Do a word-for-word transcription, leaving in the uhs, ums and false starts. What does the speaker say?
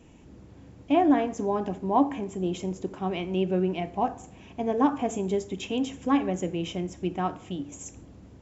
airlines warned of more cancellations to come at neighbouring airports and allowed passengers to change flight reservations without fees